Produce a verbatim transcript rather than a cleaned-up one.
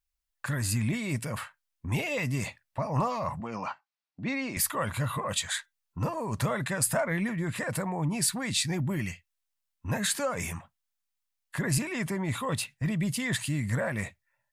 Кразилитов, меди полно было. Бери сколько хочешь. Ну, только старые люди к этому не свычны были. На что им? Кразилитами хоть ребятишки играли,